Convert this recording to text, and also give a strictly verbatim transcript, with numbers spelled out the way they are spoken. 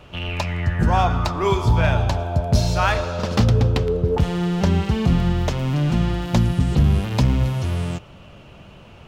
From Roosevelt, side.